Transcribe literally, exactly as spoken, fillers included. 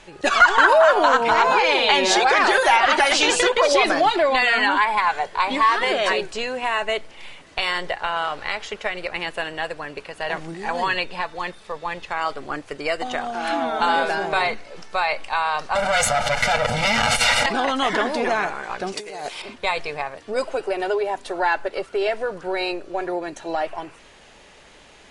Ooh, okay. And she wow. can do that because she's Superwoman. She's Wonder Woman. No, no, no, I have it. I you have, have it. it. I do have it. And um, actually trying to get my hands on another one because I don't. Oh, really? I want to have one for one child and one for the other child. Oh, um, but but um, otherwise I have to cut it in half. No, no, no! Don't do that. No, no, no, don't do that. Yeah, I do have it. Real quickly, I know that we have to wrap, but if they ever bring Wonder Woman to life on